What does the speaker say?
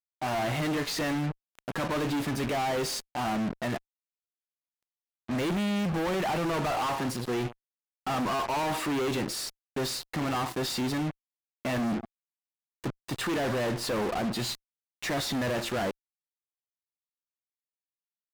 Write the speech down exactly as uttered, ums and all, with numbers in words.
uh, Hendrickson, a couple other defensive guys, um, and maybe Boyd, I don't know about offensively, um, are all free agents this coming off this season. And the, the tweet I read, so I'm just trusting that that's right.